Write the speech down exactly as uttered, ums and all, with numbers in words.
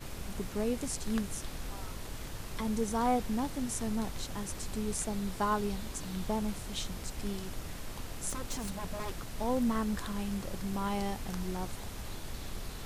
of the bravest youths, and desired nothing so much as to do some valiant and beneficent deed, such as would make all mankind admire and love him.